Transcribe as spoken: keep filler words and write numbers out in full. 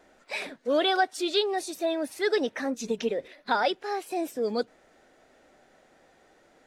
俺は知人の視線をすぐに感知できるハイパーセンスを持っ